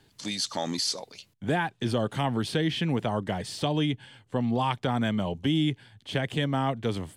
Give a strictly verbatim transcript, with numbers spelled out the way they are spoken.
Please call me Sully. That is our conversation with our guy Sully from Locked On M L B. Check him out. Does a